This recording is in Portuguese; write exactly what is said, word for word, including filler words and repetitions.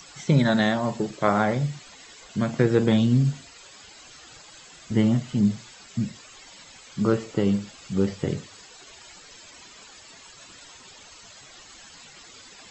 Ensina, né? O pai, uma coisa bem, bem assim. Gostei, gostei.